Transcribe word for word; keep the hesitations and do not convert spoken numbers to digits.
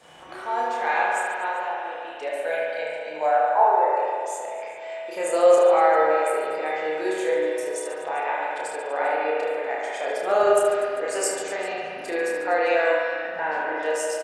Contrast how that might be different if you are already sick, because those are ways that you can actually boost your immune system by having just a variety of different exercise modes, resistance training, doing some cardio, um, and just